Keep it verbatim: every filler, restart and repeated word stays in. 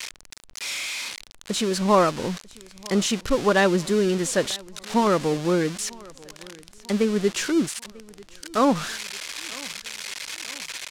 But she was horrible, and she put what I was doing into such horrible words, and they were the truth. Oh,